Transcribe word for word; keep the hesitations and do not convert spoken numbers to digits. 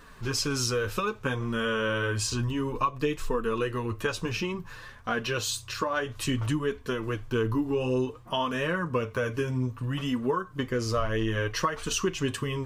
This is uh, Philip, and uh, this is a new update for the Lego test machine. I just tried to do it uh, with the Google On Air, but that didn't really work because I uh, tried to switch between